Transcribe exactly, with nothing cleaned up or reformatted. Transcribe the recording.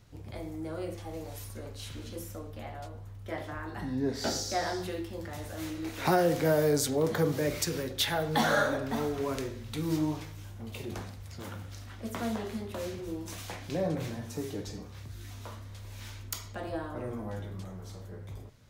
And now it's having a switch, which is so ghetto. Yes. Yeah, I'm joking, guys. I'm really joking. Hi, guys. Welcome back to the channel. I know what to do. I'm kidding. So. It's fine. You can join me. No, no, no. Take your team. But yeah. I don't know why I didn't buy myself here.